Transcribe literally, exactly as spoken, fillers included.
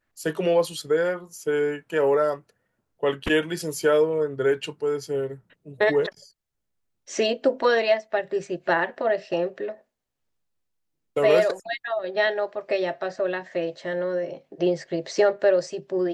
sé cómo va a suceder, sé que ahora cualquier licenciado en Derecho puede ser un juez. Sí, tú podrías participar, por ejemplo, La verdad es pero que bueno, ya no porque ya pasó la fecha, ¿no? de, de inscripción, pero si pudieras.